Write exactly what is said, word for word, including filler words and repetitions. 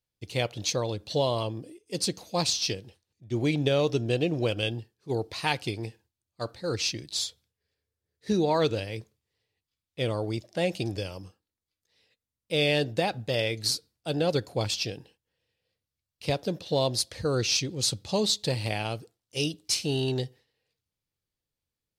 to Captain Charlie Plumb. It's a question. Do we know the men and women who are packing our parachutes? Who are they? And are we thanking them? And that begs another question. Captain Plumb's parachute was supposed to have eighteen